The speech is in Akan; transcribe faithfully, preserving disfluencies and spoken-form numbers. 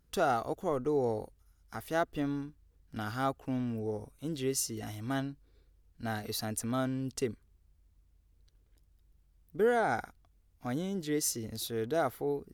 to a ɔkɔɔ do wɔ afiapem na ha krom wɔ Ingresi Aheman na Esuanteman ntam. Bere a ɔnye Ingresi nsɔredafo